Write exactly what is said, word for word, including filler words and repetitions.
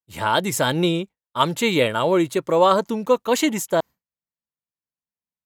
ह्या दिसांनी आमचे येणावळीचे प्रवाह तुमकां कशे दिसतात?